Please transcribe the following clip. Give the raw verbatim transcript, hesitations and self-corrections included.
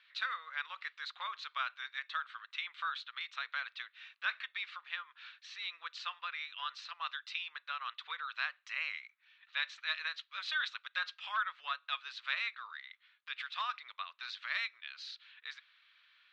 Too, and look at this quotes about the, it turned from a team first to me type attitude. That could be from him seeing what somebody on some other team had done on Twitter that day. That's that, that's uh, seriously, but that's part of what of this vagary that you're talking about. This vagueness is.